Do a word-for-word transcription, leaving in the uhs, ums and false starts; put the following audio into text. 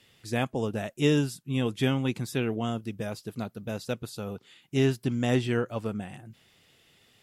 example of that is, you know, generally considered one of the best, if not the best episode, is The Measure of a Man.